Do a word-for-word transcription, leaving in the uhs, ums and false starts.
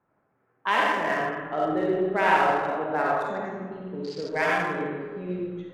I found a little crowd of about twenty people surrounding a huge